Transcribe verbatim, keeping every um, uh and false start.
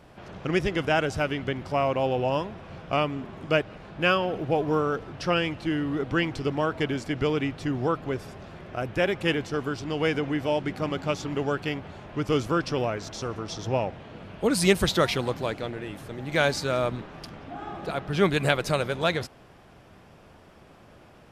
And we think of that as having been cloud all along. Um, but now what we're trying to bring to the market is the ability to work with uh, dedicated servers in the way that we've all become accustomed to working with those virtualized servers as well. What does the infrastructure look like underneath? I mean, you guys, um, I presume didn't have a ton of it. Legacy